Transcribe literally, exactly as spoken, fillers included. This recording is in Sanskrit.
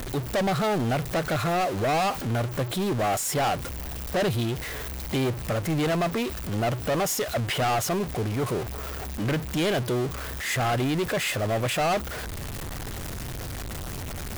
उत्तमः नर्तकः वा नर्तकी वा स्यात् तर्हि ते प्रतिदिनमपि नर्तनस्य अभ्यासं कुर्युः। नृत्येन तु शारीरिकश्रमवशात्